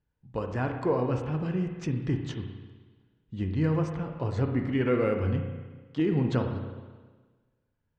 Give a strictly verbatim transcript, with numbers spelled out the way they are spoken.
बजारको अवस्थाबारे चिन्तित छु। यदि अवस्था अझ बिग्रिएर गयो भने के हुन्छ होला?